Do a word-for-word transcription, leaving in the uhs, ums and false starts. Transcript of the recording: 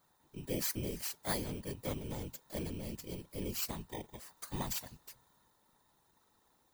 This makes iron the dominant element in any sample of kamacite.